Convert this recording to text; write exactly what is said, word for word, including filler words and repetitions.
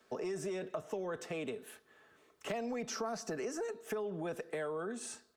Is it authoritative? Can we trust it? Isn't it filled with errors?